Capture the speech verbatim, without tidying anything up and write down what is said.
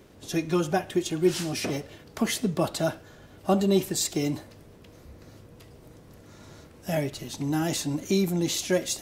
so it goes back to its original shape. Push the butter underneath the skin. There it is, nice and evenly stretched